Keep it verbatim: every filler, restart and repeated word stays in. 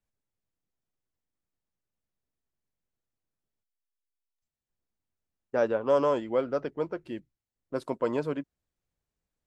Ya, ya, no, no, igual date cuenta que las compañías ahorita